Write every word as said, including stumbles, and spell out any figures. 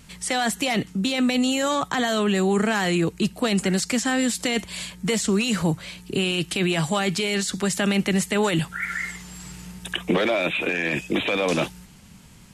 Sebastián, bienvenido a la W Radio y cuéntenos qué sabe usted de su hijo eh, que viajó ayer supuestamente en este vuelo. Buenas, eh, ¿cómo está Laura?